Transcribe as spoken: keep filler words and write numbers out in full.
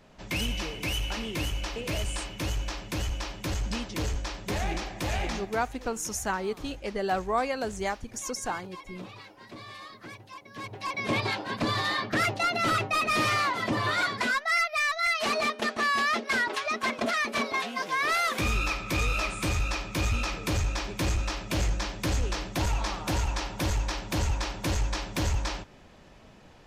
D J Anil A S, D J della Geographical Society e della Royal Asiatic Society.